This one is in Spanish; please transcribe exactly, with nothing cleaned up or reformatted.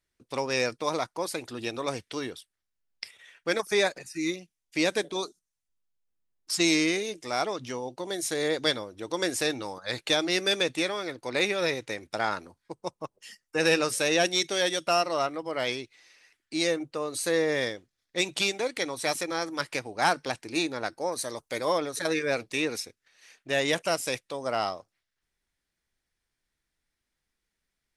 proveer todas las cosas, incluyendo los estudios. Bueno, fíjate, sí, fíjate tú, sí, claro, yo comencé, bueno, yo comencé, no, es que a mí me metieron en el colegio desde temprano. Desde los seis añitos ya yo estaba rodando por ahí. Y entonces, en kinder, que no se hace nada más que jugar, plastilina, la cosa, los peroles, o sea, divertirse. De ahí hasta sexto grado.